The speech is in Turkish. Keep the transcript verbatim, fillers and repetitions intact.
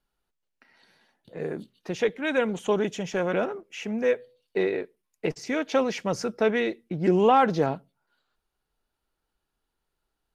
Ee, teşekkür ederim bu soru için Şevval Hanım. Şimdi e, S E O çalışması tabii yıllarca